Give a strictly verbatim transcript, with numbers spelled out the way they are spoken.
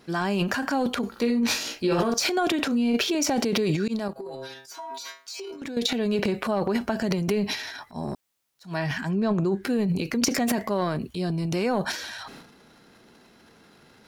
라인, 카카오톡 등 여러 채널을 통해 피해자들을 유인하고 성착취 의무를 촬영해 배포하고 협박하는 등 어, 정말 악명 높은 끔찍한 사건이었는데요.